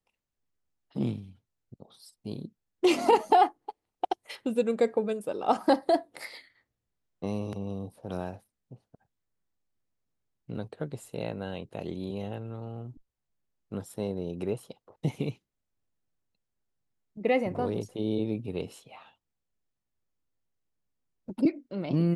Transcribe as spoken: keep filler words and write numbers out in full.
Mm, No sé. Usted nunca come ensalada. Eh, es verdad. No creo que sea nada italiano. No sé, de Grecia. Grecia, Voy a entonces. decir Grecia. ¿Qué? Mm, México.